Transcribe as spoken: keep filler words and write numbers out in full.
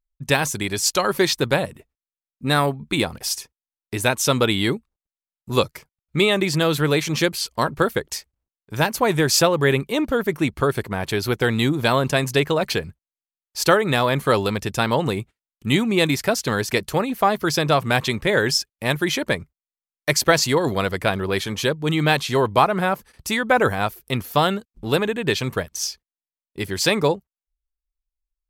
audacity to starfish the bed. Now, be honest. Is that somebody you? Look, MeUndies knows relationships aren't perfect. That's why they're celebrating imperfectly perfect matches with their new Valentine's Day collection. Starting now and for a limited time only, new MeUndies customers get twenty-five percent off matching pairs and free shipping. Express your one-of-a-kind relationship when you match your bottom half to your better half in fun, limited edition prints. If you're single,